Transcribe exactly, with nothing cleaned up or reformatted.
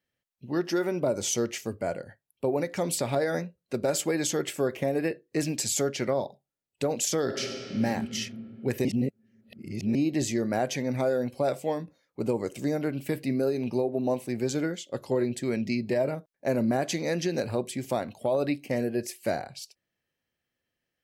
We're driven by the search for better. But when it comes to hiring, the best way to search for a candidate isn't to search at all. Don't search, match. With Indeed is your matching and hiring platform with over three hundred fifty million global monthly visitors, according to Indeed data, and a matching engine that helps you find quality candidates fast.